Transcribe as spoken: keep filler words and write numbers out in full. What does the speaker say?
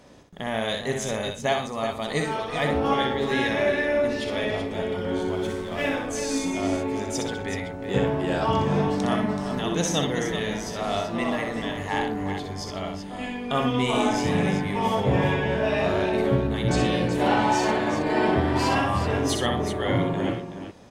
Uh, it's a, it's, that one's a lot of fun. It, I, what I really uh, enjoy about that number is watching the audience, because uh, it's such a big, big yeah, yeah. Um, now this number is uh, Midnight in Manhattan, which is uh, amazingly beautiful, uh, you know, nineteen twenties song, Scrumbley Road.